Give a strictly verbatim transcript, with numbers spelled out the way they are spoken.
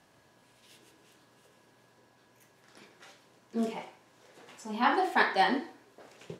Okay, so I have the front done.